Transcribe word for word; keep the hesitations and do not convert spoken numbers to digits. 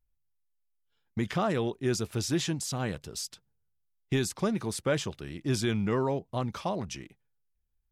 Mikhail is a physician-scientist. His clinical specialty is in neuro-oncology.